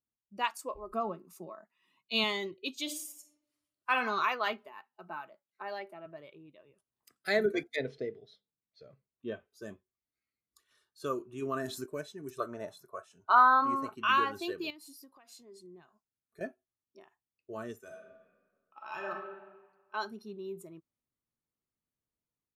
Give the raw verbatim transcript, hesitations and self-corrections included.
that's what we're going for. And it just, I don't know. I like that about it. I like that about it, A E W. I am a big fan of stables. So yeah, same. So do you want to answer the question, or would you like me to answer the question? Um, do you think he'd be good I in the think stable? The answer to the question is no. Okay. Yeah. Why is that? I don't. I don't think he needs any.